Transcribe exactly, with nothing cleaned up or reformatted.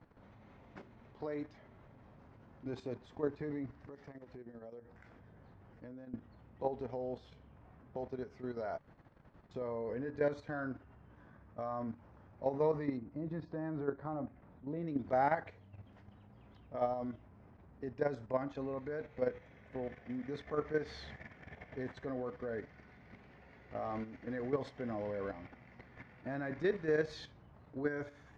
plate, this uh, square tubing, rectangle tubing rather, and then bolted holes, bolted it through that. So, and it does turn, um, although the engine stands are kind of leaning back, um, it does bunch a little bit, but for this purpose, it's going to work great. Um, and it will spin all the way around. And I did this with